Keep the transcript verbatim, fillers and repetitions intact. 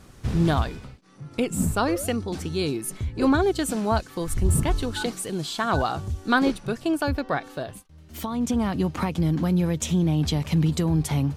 No. It's so simple to use. Your managers and workforce can schedule shifts in the shower, manage bookings over breakfast. Finding out you're pregnant when you're a teenager can be daunting.